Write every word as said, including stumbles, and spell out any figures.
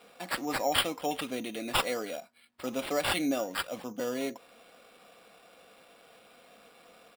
was also cultivated in this area for the threshing mills of Ribeira.